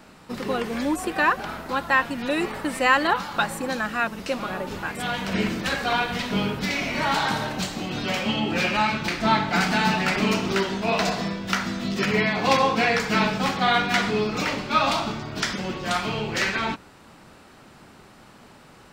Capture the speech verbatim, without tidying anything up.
Con música, wat daar leuk, gezellig, passina na haar de temporada de passa.